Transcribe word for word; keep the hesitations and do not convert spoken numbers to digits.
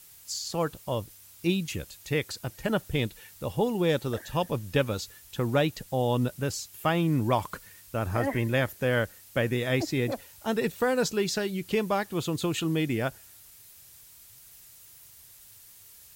sort of idiot takes a tin of paint the whole way to the top of Divis to write on this fine rock that has been left there by the Ice Age. And in fairness, Lisa, you came back to us on social media.